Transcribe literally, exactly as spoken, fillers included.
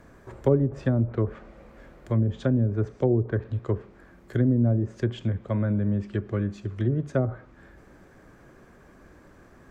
policjantów, pomieszczenie zespołu techników kryminalistycznych Komendy Miejskiej Policji w Gliwicach,